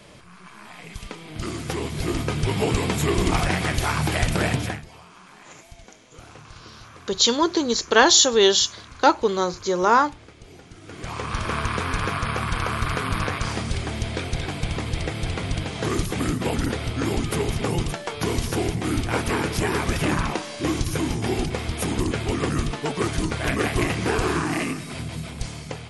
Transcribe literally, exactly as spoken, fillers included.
Почему ты не спрашиваешь, как у нас дела?